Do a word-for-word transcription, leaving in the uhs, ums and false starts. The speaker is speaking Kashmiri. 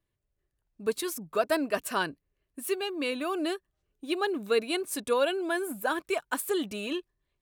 بہٕ چھس گۄتن گژھان ز مےٚ میلیوو نہٕ یمن ؤرین سٹورن منٛز زانٛہہ تہ اصل ڈیل۔